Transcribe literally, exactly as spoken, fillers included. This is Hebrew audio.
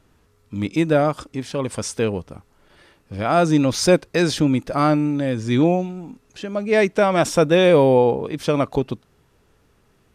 מאידך אי אפשר לפסטר אותה. ואז היא נושאת איזשהו מטען זיהום שמגיע איתה מהשדה, או אי אפשר לנקות אותו.